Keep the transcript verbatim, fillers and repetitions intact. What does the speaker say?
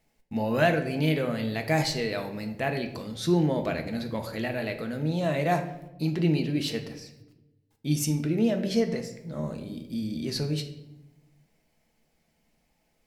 Mover dinero en la calle, de aumentar el consumo para que no se congelara la economía, era imprimir billetes. Y se imprimían billetes, ¿no? Y, y esos billetes...